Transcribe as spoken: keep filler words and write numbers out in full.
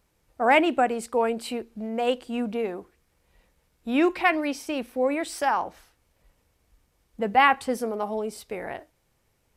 or anybody's going to make you do. You can receive for yourself the baptism of the Holy Spirit.